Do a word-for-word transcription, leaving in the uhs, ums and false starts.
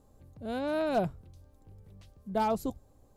เออดาวศุกร์